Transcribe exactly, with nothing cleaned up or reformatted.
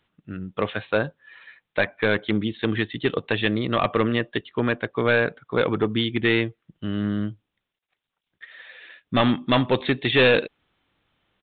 profese, tak tím víc se může cítit odtažený. No a pro mě teďkom je takové, takové období, kdy mm, mám, mám pocit, že